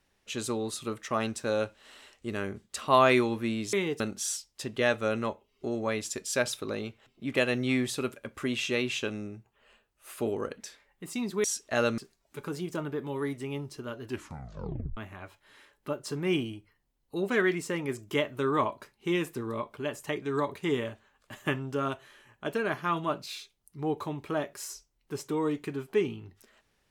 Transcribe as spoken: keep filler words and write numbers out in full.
which is all sort of trying to, you know, tie all these elements together, not always successfully. You get a new sort of appreciation for it. It seems weird element because you've done a bit more reading into that than I have. But to me, all they're really saying is get the rock. Here's the rock. Let's take the rock here. And uh, I don't know how much more complex the story could have been.